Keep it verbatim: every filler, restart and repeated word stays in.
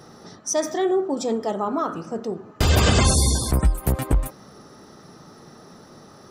શસ્ત્રનું પૂજન કરવામાં આવ્યું હતું।